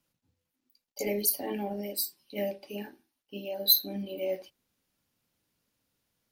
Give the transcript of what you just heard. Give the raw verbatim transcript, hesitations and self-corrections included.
Telebistaren ordez iratia gehiago zuen nire atiatik.